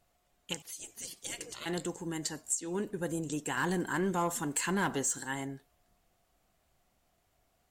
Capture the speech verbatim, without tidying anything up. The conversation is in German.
Er zieht sich irgendeine Dokumentation über den legalen Anbau von Cannabis rein.